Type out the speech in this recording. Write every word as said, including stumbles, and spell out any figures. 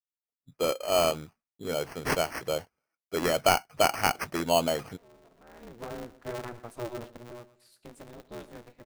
but um, you know, since Saturday. But yeah, that that had to be my main concern.